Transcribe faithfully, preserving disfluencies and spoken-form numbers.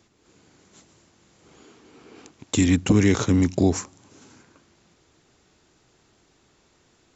территория хомяков